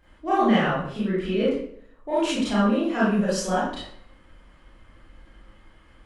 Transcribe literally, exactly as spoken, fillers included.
"Well now," he repeated, "won't you tell me how you have slept?"